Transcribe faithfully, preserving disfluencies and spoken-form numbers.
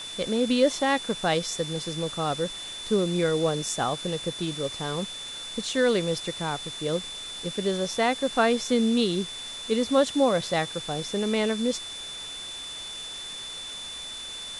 "It may be a sacrifice," said Missus Micawber, "to immure one's self in a cathedral town; but surely, Mister Copperfield, if it is a sacrifice in me, it is much more a sacrifice in a man of Mister